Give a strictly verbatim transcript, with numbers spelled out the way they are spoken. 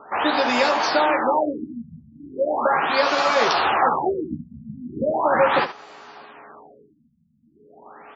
To the outside, back the other way.